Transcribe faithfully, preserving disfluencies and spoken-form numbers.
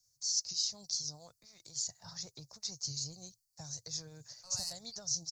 discussions qu'ils ont eues et ça, alors j'ai, écoute, j'étais gênée. Enfin, je, ça m'a mis dans une